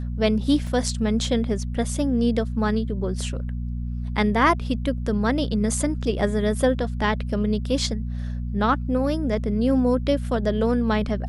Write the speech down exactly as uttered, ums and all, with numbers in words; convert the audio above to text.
when he first mentioned his pressing need of money to Bulstrode, and that he took the money innocently as a result of that communication, not knowing that a new motive for the loan might have